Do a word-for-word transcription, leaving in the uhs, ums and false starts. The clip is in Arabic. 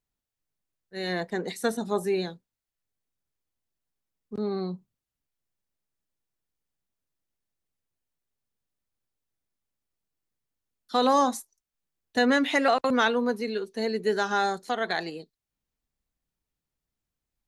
آه، كان إحساسها فظيع. مم. خلاص. تمام، حلو أوي المعلومة دي اللي قلتها لي دي، ده هتفرج عليه.